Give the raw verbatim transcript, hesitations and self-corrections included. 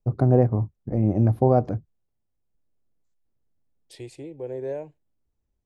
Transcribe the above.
los cangrejos, en, en la fogata. Sí, sí, buena idea.